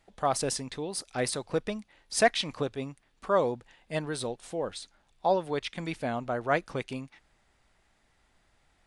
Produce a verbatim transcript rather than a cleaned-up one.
processing tools, I S O clipping, section clipping, probe, and result force, all of which can be found by right-clicking